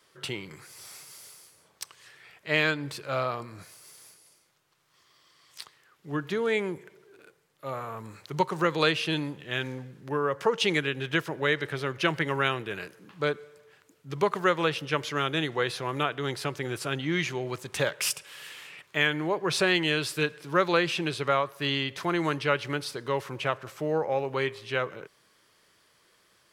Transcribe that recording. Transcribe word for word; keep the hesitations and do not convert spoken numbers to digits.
thirteen. And um, we're doing um, the book of Revelation, and we're approaching it in a different way because we're jumping around in it. But the book of Revelation jumps around anyway, so I'm not doing something that's unusual with the text. And what we're saying is that Revelation is about the twenty-one judgments that go from chapter four all the way to